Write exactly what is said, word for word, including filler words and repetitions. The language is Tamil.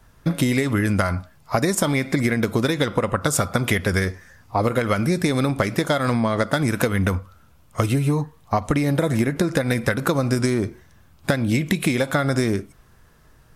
கீழே விழுந்தான். அதே சமயத்தில் இரண்டு குதிரைகள் புறப்பட்ட சத்தம் கேட்டது. அவர்கள் வந்தியத்தேவனும் பைத்தியக்காரனுமாகத்தான் இருக்க வேண்டும். ஐயோ, அப்படியென்றால் இருட்டில் தன்னை தடுக்க வந்தது தன் ஈட்டிக்கு இலக்கானது